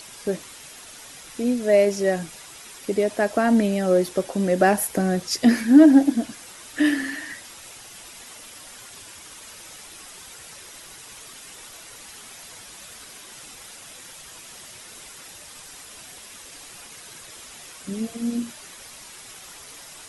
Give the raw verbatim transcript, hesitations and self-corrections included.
Que inveja. Queria estar com a minha hoje para comer bastante. Hum.